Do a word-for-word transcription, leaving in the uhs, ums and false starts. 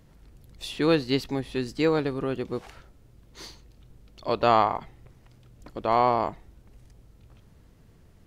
Все, здесь мы все сделали вроде бы. О да. О да.